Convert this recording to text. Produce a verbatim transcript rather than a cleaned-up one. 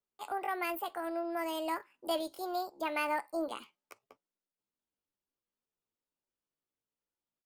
un romance con un modelo de bikini llamado Inga.